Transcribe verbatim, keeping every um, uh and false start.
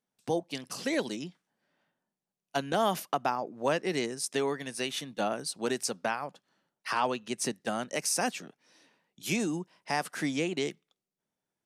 spoken clearly enough about what it is the organization does, what it's about, how it gets it done, et cetera. You have created